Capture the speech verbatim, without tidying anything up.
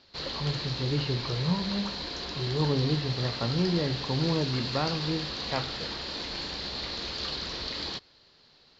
Come suggerisce il cognome, il luogo di origine della famiglia è il comune di Barneville-Carter.